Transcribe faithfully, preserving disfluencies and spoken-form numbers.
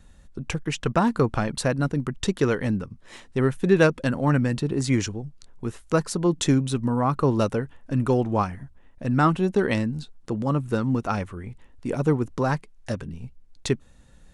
The Turkish tobacco pipes had nothing particular in them. They were fitted up and ornamented as usual, with flexible tubes of Morocco leather and gold wire, and mounted at their ends, the one of them with ivory, the other with black ebony, tipped